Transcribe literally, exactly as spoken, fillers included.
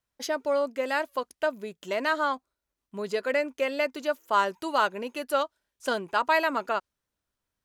तशें पळोवंक गेल्यार फकत विटलें ना हांव, म्हजेकडेन केल्ले तुजे फालतू वागणुकेचो संताप आयला म्हाका.